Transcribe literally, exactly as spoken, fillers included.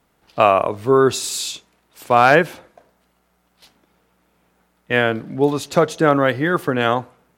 uh, verse five. And we'll just touch down right here for now.